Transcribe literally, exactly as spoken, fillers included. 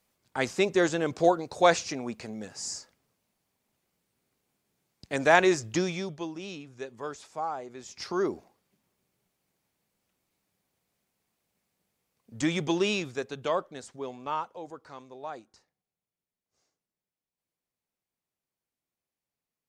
I think there's an important question we can miss. And that is, do you believe that verse five is true? Do you believe that the darkness will not overcome the light?